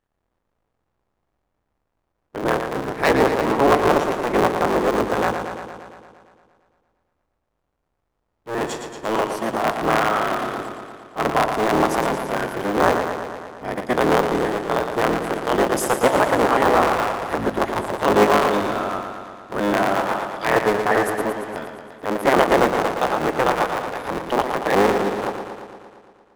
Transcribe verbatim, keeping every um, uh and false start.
عارف ان هو احنا مش محتاجين اكتر من يومين ثلاثه. ماشي خلاص، يبقى احنا اربع ايام مثلا في اليونان، بعد كده نقضي ثلاث ايام في ايطاليا. بس الفكره كان معايا تحب تروح في ايطاليا ولا ولا عادي انت عايز تروح؟ كان في اماكن انت رحتها قبل كده حابب تروحها تاني؟